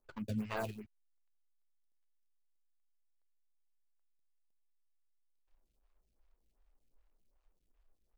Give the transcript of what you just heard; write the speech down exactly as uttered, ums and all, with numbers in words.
contaminarme.